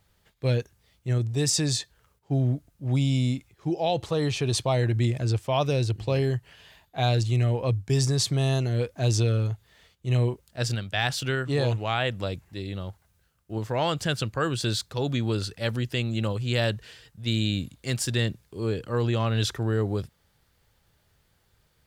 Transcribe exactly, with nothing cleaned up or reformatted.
But, you know, this is who we, who all players should aspire to be, as a father, as a player, as, you know, a businessman, uh, as a, you know, as an ambassador yeah. worldwide. Like, you know, well, for all intents and purposes, Kobe was everything. You know, he had the incident early on in his career with